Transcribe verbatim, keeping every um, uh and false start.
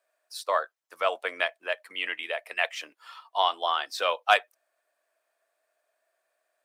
start developing that, that community, that connection online. So I,